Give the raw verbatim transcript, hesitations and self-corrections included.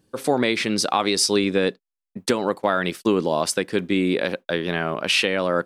formations, obviously, that don't require any fluid loss. They could be, a, a, you know, a shale or a